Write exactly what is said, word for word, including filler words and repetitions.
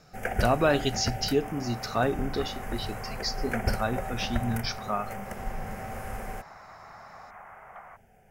Dabei rezitierten sie drei unterschiedliche Texte in drei verschiedenen Sprachen.